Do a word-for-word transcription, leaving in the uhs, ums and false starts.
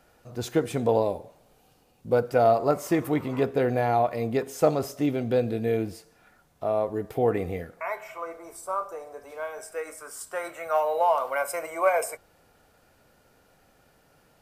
description below. But uh, let's see if we can get there now and get some of Stephen Benvenue's uh, reporting here. Actually be something that the United States is staging all along. When I say the U S